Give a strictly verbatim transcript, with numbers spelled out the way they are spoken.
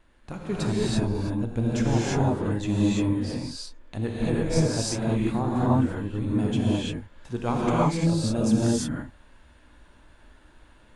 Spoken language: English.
Doctor Templeton had been a traveler for his years, and at Paris had become a convert in great measure to the doctrines of Mesmer.